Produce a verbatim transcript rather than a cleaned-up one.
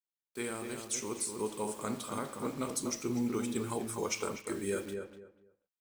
Der Rechtsschutz wird auf Antrag und nach Zustimmung durch den Hauptvorstand gewährt.